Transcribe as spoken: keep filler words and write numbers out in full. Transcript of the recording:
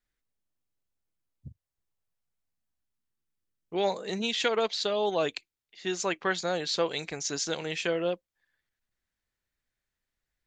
Well, and he showed up so like his like personality is so inconsistent when he showed up.